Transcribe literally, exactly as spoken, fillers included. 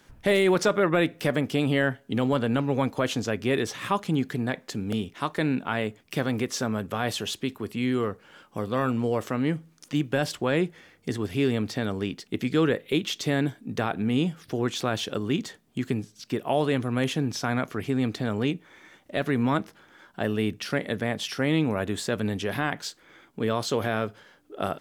Hey, what's up everybody? Kevin King here. You know, one of the number one questions I get is how can you connect to me? How can I, Kevin, get some advice or speak with you or, or learn more from you? The best way is with Helium ten Elite. If you go to h ten dot me forward slash elite, you can get all the information and sign up for Helium ten Elite. Every month, I lead tra- advanced training where I do seven ninja hacks. We also have uh,